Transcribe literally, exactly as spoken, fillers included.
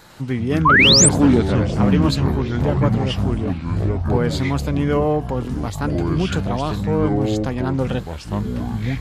Muy bien. Es en julio otra vez. Abrimos en julio, el día cuatro de julio. Pues hemos tenido pues bastante, mucho trabajo, hemos estado llenando el red